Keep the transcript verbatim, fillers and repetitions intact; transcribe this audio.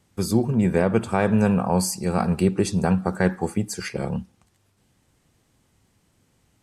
Versuchen die Werbetreibenden aus ihrer angeblichen Dankbarkeit Profit zu schlagen.